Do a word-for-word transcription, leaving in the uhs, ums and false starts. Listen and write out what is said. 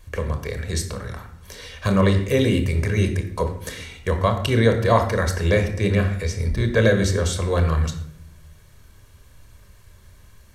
diplomatian historiaa. Hän oli eliitin kriitikko, joka kirjoitti ahkerasti lehtiin ja esiintyi televisiossa luennoimassa